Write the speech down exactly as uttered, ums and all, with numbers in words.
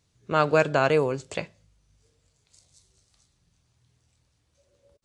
ma a guardare oltre.